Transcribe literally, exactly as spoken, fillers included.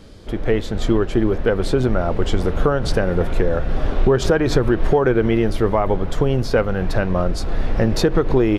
To patients who were treated with bevacizumab, which is the current standard of care, where studies have reported a median survival between seven and ten months, and typically